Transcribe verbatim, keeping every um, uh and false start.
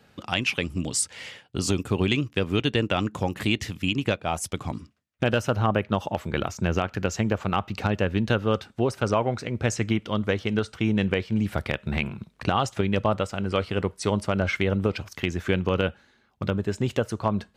einschränken muss. Sönke Röhling, wer würde denn dann konkret weniger Gas bekommen? Ja, das hat Habeck noch offen gelassen. Er sagte, das hängt davon ab, wie kalt der Winter wird, wo es Versorgungsengpässe gibt und welche Industrien in welchen Lieferketten hängen. Klar ist für ihn aber, dass eine solche Reduktion zu einer schweren Wirtschaftskrise führen würde. Und damit es nicht dazu kommt,